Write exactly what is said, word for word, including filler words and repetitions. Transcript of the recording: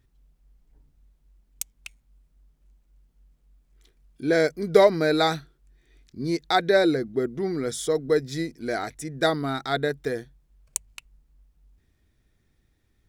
Le ŋdɔ me la, nyi aɖe le gbe ɖum le sɔgbe dzi le ati dama aɖe te.